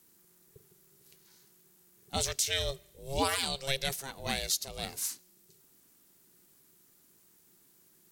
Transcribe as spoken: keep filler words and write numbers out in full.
Those are two wildly different ways to live.